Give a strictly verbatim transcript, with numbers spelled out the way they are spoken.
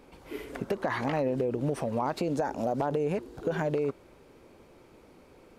Thì tất cả cái này đều được mô phỏng hóa trên dạng là ba D hết, cứ hai D.